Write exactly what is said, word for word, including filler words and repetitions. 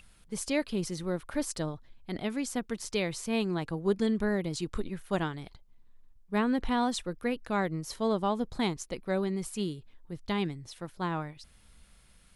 The staircases were of crystal, and every separate stair sang like a woodland bird as you put your foot on it. Round the palace were great gardens full of all the plants that grow in the sea, with diamonds for flowers.